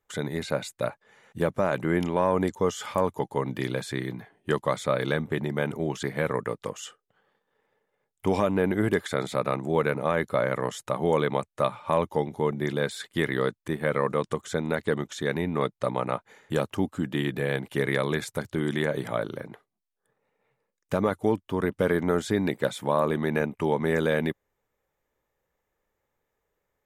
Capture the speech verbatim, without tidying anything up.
isästä ja päädyin Laonikos Halkokondilesiin, joka sai lempinimen Uusi Herodotos. Tuhannen yhdeksänsadan vuoden aikaerosta huolimatta Halkonkondiles kirjoitti Herodotoksen näkemyksiä innoittamana ja Thukydideen kirjallista tyyliä ihaillen. Tämä kulttuuriperinnön sinnikäs vaaliminen tuo mieleeni